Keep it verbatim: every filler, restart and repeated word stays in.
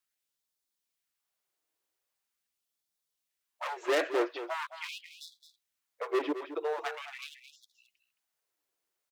Pois é, pô, tipo, eu vejo muito nos animes.